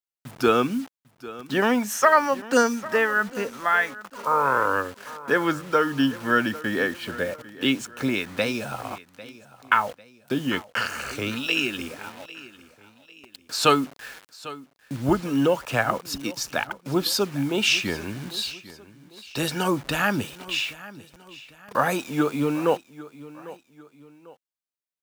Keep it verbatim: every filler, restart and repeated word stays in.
dumb. During some of them, they were a bit like, Urgh. There was no need for anything extra there. It's clear they are out. They are clearly out. So, so with knockouts, it's that. With submissions, there's no damage, right? You're you're not you're you're not you're you're not.